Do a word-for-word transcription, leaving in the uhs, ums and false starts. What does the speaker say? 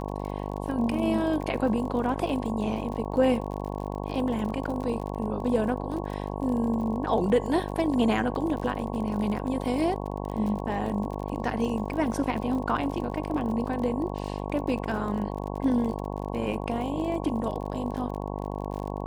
Xong cái uh, trải qua biến cố đó thì em về nhà, em về quê, em làm cái công việc rồi bây giờ nó cũng um, nó ổn định á, cái ngày nào nó cũng lặp lại, ngày nào ngày nào cũng như thế hết. Ừ. Và hiện tại thì cái bằng sư phạm thì không có, em chỉ có các cái bằng liên quan đến cái việc um, về cái trình độ của em thôi.